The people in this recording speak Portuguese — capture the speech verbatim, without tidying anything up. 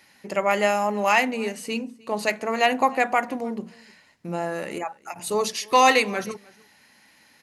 Quem trabalha online e assim consegue trabalhar em qualquer parte do mundo. Mas e há, há pessoas que escolhem, mas não